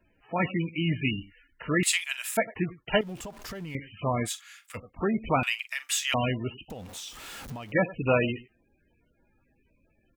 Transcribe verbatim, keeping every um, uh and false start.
Fighting Easy, creating an effective tabletop training exercise for pre-planning M C I response. My guest today